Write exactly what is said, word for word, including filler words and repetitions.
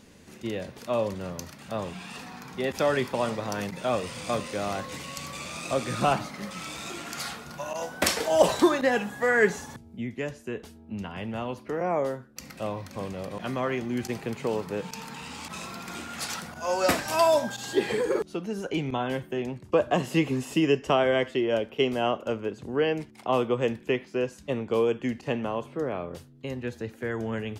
Yeah. Oh no. Oh. Yeah, it's already falling behind. Oh. Oh gosh. Oh gosh. Oh. Oh, it had first. You guessed it. Nine miles per hour. Oh. Oh no. I'm already losing control of it. Oh well. Oh shoot. So this is a minor thing, but as you can see, the tire actually uh, came out of its rim. I'll go ahead and fix this and go do ten miles per hour. And just a fair warning,